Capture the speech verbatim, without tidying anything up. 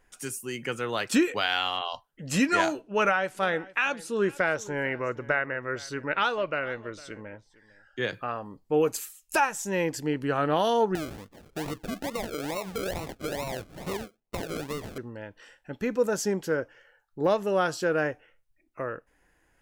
Justice League because they're like, do you, well. Do you know yeah. what I find absolutely fascinating about the Batman versus Superman? I love Batman versus Superman. Yeah. Um, but what's fascinating to me beyond all reason is the people that love the Last Jedi hate Batman versus Superman, and people that seem to love the Last Jedi or